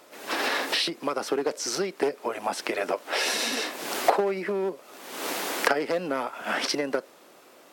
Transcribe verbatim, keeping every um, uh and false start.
し、まだそれが続いておりますけれど、こういう大変ないちねんだった